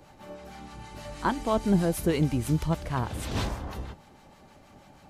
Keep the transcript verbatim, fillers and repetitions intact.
Antworten hörst du in diesem Podcast.